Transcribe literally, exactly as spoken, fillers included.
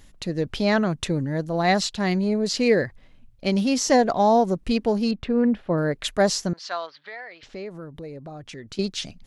to the piano tuner the last time he was here, and he said all the people he tuned for expressed themselves very favorably about your teaching.